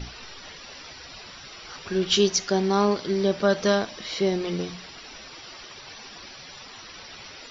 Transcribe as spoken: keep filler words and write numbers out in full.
Включить канал Ляпота Фэмили.